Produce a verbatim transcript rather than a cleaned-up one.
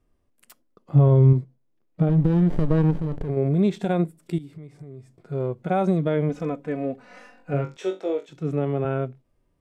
Um, bavíme sa, bavíme sa na tému ministrantských, myslím, prázdnin, bavíme sa na tému, čo to, čo to znamená